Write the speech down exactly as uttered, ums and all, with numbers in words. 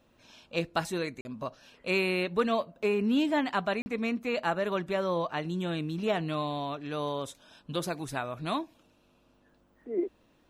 espacio de tiempo. Eh, bueno, eh, niegan aparentemente haber golpeado al niño Emiliano los dos acusados, ¿no? Sí,